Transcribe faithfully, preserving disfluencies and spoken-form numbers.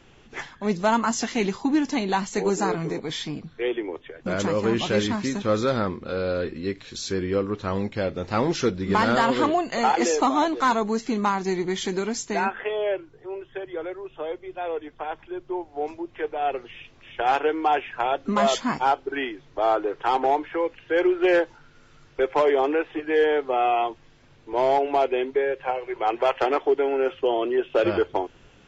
امیدوارم عصر خیلی خوبی رو تا این لحظه گذرانده باشین. خیلی متشکرم. بله آقای شریفی تازه هم یک سریال رو تموم کردن. تموم شد دیگه. بله در همون اصفهان قرار بود فیلم برداری بشه، درسته؟ نه خیر، اون سریال روزهای بیقراری فصل دوم بود که در شهر مشهد و تبریز بله تمام شد. سه روزه به پایان رسیده و ما اومدیم به تقریبا وطن خودمون اصفهان یه سری بفهم.